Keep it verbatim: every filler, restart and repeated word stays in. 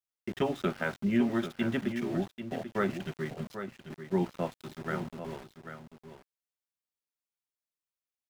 It also has numerous individual cooperation agreements with broadcasters around the world.